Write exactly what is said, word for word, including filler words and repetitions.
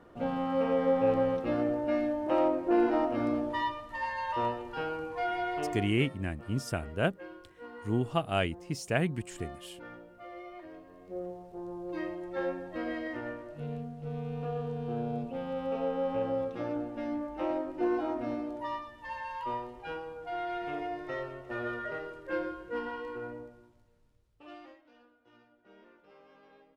Asgariyeye inen insanda ruha ait hisler güçlenir.